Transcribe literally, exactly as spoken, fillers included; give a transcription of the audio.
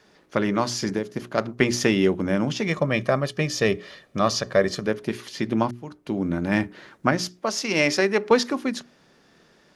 Falei, nossa, vocês devem ter ficado, pensei eu, né? Não cheguei a comentar, mas pensei, nossa, cara, isso deve ter sido uma fortuna, né? Mas paciência. Aí depois que eu fui